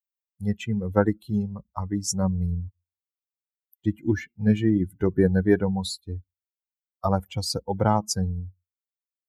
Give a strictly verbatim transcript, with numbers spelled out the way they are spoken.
něčím velikým a významným. Vždyť už nežijí v době nevědomosti, ale v čase obrácení.